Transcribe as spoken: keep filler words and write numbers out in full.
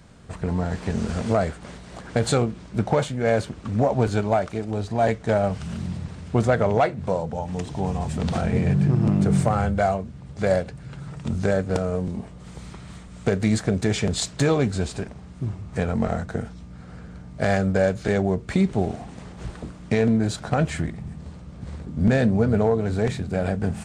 African American uh, life. And so the question you asked, what was it like? It was like uh, was like a light bulb almost going off in my head mm-hmm. to find out that that um, that these conditions still existed mm-hmm. in America, and that there were people in this country, men, women, organizations that have been